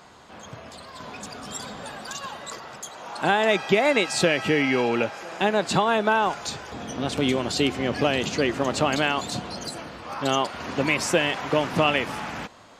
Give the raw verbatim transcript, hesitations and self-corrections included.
And again, it's Sergio Llull and a timeout. And that's what you want to see from your players straight from a timeout. Now, the miss there, Gonzalez.